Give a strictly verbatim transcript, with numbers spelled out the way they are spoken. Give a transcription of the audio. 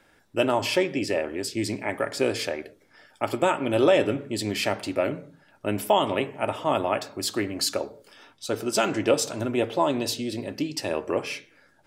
Then I'll shade these areas using Agrax Earthshade. After that, I'm going to layer them using the Shabti Bone, and then finally add a highlight with Screaming Skull. So for the Zandri dust, I'm going to be applying this using a detail brush,